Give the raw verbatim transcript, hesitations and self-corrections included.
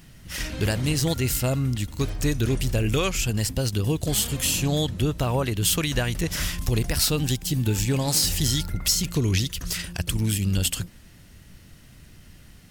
De la Maison des Femmes du côté de l'hôpital d'Auch, un espace de reconstruction, de parole et de solidarité pour les personnes victimes de violences physiques ou psychologiques. À Toulouse, une structure